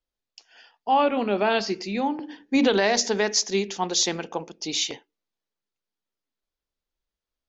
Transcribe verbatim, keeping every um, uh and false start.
Ofrûne woansdeitejûn wie de lêste wedstriid fan de simmerkompetysje.